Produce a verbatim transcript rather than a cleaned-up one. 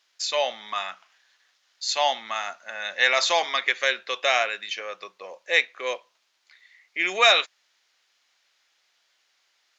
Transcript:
somma, somma eh, è la somma che fa il totale, diceva Totò. Ecco, il welfare